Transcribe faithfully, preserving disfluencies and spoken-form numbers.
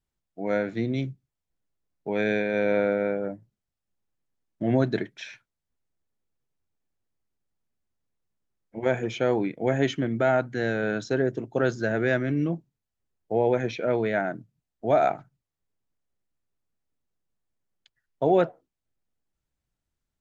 وفيني و... ومودريتش. وحش أوي، وحش من بعد آه، سرقة الكرة الذهبية منه. هو وحش أوي يعني. وقع. هو